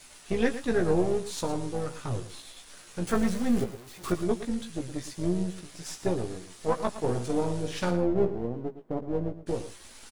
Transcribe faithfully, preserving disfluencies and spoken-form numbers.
He lived in an old, sombre house, and from his windows he could look into the disused distillery, or upwards along the shallow river on which Dublin is built.